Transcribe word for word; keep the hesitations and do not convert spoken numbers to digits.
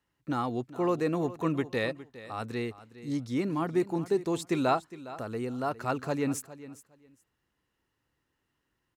ನಾ ಒಪ್ಕೊಳೋದೇನೋ ಒಪ್ಕೊಂಡ್ಬಿಟ್ಟೆ, ಆದ್ರೆ ಈಗೇನ್ ಮಾಡ್ಬೇಕೂಂತ್ಲೇ ತೋಚ್ತಿಲ್ಲ, ತಲೆಯೆಲ್ಲ ಖಾಲ್ಖಾಲಿ ಅನ್ಸ್ತ್.